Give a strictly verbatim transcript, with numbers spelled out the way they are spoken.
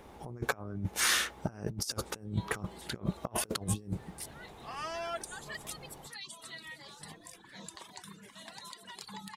on a quand même euh, une certaine... Quand, quand, en fait, on vient...